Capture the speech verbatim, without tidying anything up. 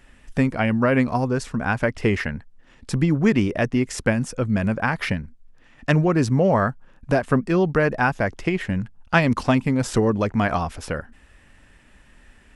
Think I am writing all this from affectation, to be witty at the expense of men of action. And what is more, that from ill-bred affectation I am clanking a sword like my officer.